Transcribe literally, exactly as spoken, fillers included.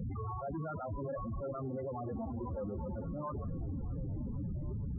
साथ आपको अगर इंस्टाग्राम मिलेगा, वहाँ पे फॉलो कर सकते हैं। और